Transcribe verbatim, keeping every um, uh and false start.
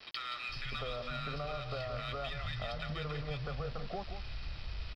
Сигнал связь, да. Первое место в этом коду.